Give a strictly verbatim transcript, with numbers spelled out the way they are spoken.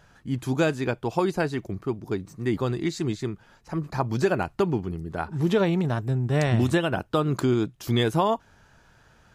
이 두 가지가 또 허위사실 공표부가 있는데 이거는 일 심, 이 심, 삼 심 다 무죄가 났던 부분입니다. 무죄가 이미 났는데. 무죄가 났던 그 중에서